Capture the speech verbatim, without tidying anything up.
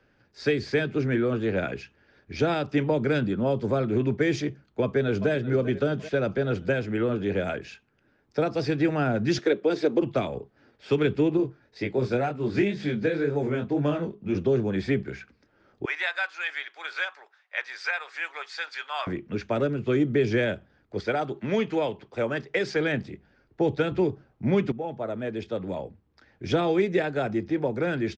seiscentos milhões de reais. Já a Timbó Grande, no Alto Vale do Rio do Peixe, com apenas dez mil habitantes, terá apenas dez milhões de reais. Trata-se de uma discrepância brutal, sobretudo se considerado os índices de desenvolvimento humano dos dois municípios. O I D H de Joinville, por exemplo, é de zero vírgula oitocentos e nove nos parâmetros do I B G E, considerado muito alto, realmente excelente, portanto, muito bom para a média estadual. Já o I D H de Timbó Grande